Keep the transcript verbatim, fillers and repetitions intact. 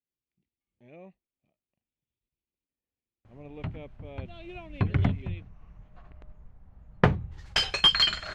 You know? I'm going to look up... Uh, no, you don't need to look at him.